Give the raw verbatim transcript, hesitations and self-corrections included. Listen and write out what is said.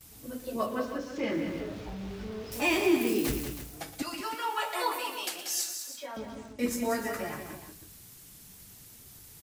What was the sin? Envy. Do you know what envy means? It's more than that.